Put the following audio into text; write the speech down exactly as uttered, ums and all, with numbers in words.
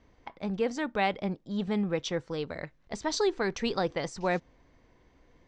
and gives our bread an even richer flavor, especially for a treat like this where